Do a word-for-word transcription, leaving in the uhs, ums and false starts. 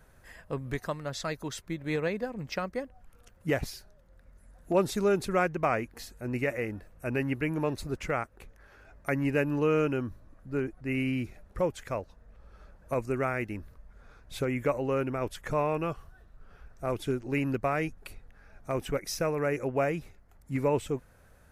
of becoming a cycle speedway rider and champion? Yes. Once you learn to ride the bikes and you get in, and then you bring them onto the track, and you then learn them the the protocol of the riding. So you've got to learn them how to corner, how to lean the bike, how to accelerate away. You've also